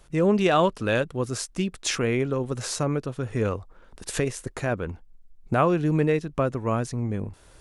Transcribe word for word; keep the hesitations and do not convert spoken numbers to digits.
The only outlet was a steep trail over the summit of a hill that faced the cabin, now illuminated by the rising moon.